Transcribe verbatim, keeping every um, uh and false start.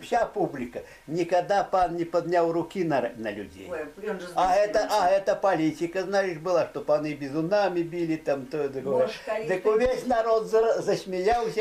Вся публика. Никогда пан не поднял руки на, на людей. Ой, а, это, а это политика, знаешь, была, что паны бизунами били, там, то, такое. Так весь народ за, засмеялся.